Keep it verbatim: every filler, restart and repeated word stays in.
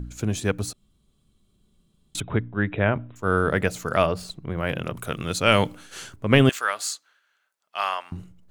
finish the episode. Just a quick recap for, I guess for us, we might end up cutting this out, but mainly for us. Um,